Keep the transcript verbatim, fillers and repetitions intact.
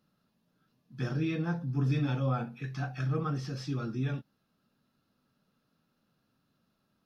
Berrienak Burdin Aroan eta Erromanizazio aldian.